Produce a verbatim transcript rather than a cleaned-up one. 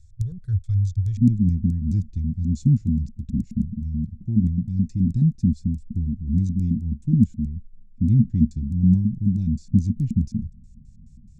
Worker finds division of labor existing as a social institution and, according anti-dent himself do it wisely or foolishly, it increases more or less his efficiency.